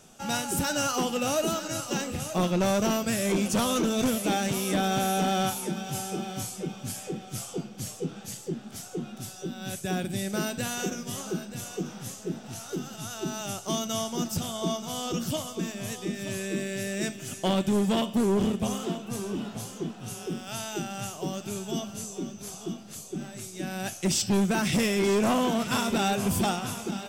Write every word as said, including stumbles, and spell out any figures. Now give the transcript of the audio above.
من sana ağlarım rıqay, ağlarım ey can rıqayya. Dərdimə dərman, anama tamar xam edim. Aduva qurban, aduva eşq və heyran əvəl fə.